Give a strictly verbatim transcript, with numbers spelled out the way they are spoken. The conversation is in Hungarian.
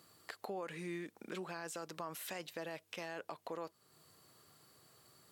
korhű ruházatban, fegyverekkel, akkor ott